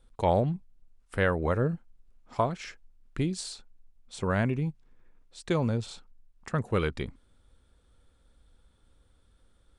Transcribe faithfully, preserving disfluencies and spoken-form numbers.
calm, fair weather, hush, peace, serenity, stillness, tranquility.